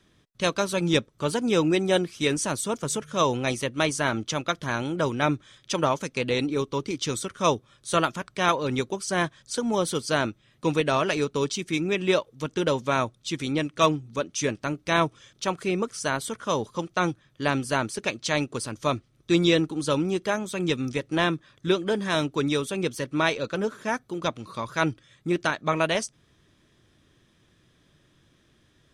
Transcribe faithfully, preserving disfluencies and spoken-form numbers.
Theo các doanh nghiệp, có rất nhiều nguyên nhân khiến sản xuất và xuất khẩu ngành dệt may giảm trong các tháng đầu năm, trong đó phải kể đến yếu tố thị trường xuất khẩu, do lạm phát cao ở nhiều quốc gia, sức mua sụt giảm, cùng với đó là yếu tố chi phí nguyên liệu, vật tư đầu vào, chi phí nhân công, vận chuyển tăng cao, trong khi mức giá xuất khẩu không tăng, làm giảm sức cạnh tranh của sản phẩm. Tuy nhiên, cũng giống như các doanh nghiệp Việt Nam, lượng đơn hàng của nhiều doanh nghiệp dệt may ở các nước khác cũng gặp khó khăn, như tại Bangladesh.